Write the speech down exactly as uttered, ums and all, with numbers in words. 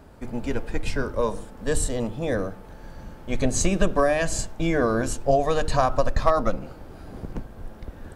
You can get a picture of this in here. You can see the brass ears over the top of the carbon.